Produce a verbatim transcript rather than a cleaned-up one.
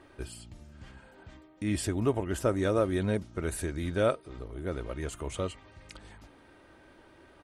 Y segundo, porque esta diada viene precedida, oiga, de varias cosas.